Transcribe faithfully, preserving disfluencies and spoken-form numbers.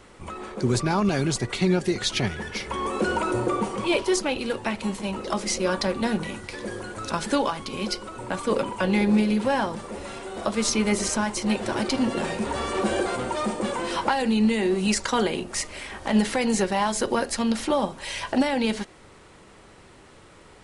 who was now known as the King of the Exchange. Yeah, it does make you look back and think, obviously I don't know Nick. I thought I did. I thought I knew him really well. Obviously there's a side to Nick that I didn't know. I only knew his colleagues and the friends of ours that worked on the floor, and they only ever